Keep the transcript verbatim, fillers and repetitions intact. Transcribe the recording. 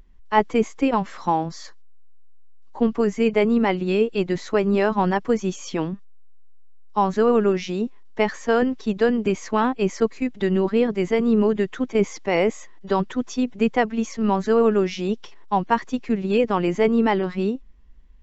Attesté en France. Composé d'animaliers et de soigneurs en apposition. En zoologie, personne qui donne des soins et s'occupe de nourrir des animaux de toute espèce, dans tout type d'établissement zoologique, en particulier dans les animaleries.